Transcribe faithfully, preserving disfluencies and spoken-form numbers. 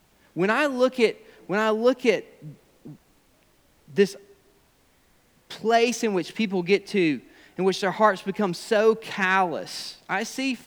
When I look at when I look at this place in which people get to, in which their hearts become so callous, I see